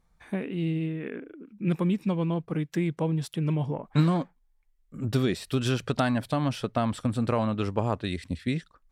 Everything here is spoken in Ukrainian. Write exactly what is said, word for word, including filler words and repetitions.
і непомітно воно пройти повністю не могло. Ну, дивись, тут же ж питання в тому, що там сконцентровано дуже багато їхніх військ,